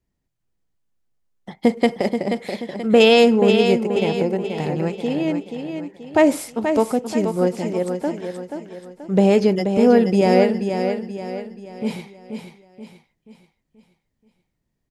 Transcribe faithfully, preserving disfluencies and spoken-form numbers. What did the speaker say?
Ve, Juli, yo te quería preguntar algo aquí bien, pues un poco chismosa, ¿cierto? Ve, yo no te volví a ver.